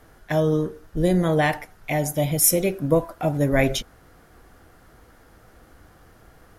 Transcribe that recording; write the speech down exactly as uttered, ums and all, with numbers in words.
Elimelech as the Hasidic Book of the Righteous.